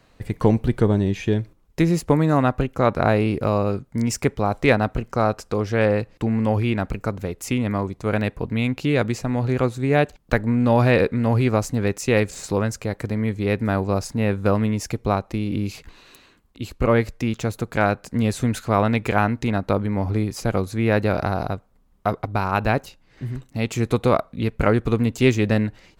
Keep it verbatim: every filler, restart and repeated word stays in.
také komplikovanejšie. Ty si spomínal napríklad aj e, nízke platy a napríklad to, že tu mnohí napríklad vedci nemajú vytvorené podmienky, aby sa mohli rozvíjať, tak mnohé, mnohí vlastne vedci aj v Slovenskej akadémii vied majú vlastne veľmi nízke platy, ich, ich projekty častokrát nie sú im schválené granty na to, aby mohli sa rozvíjať a, a, a, a bádať. Mm-hmm. Hej, čiže toto je pravdepodobne tiež jeden,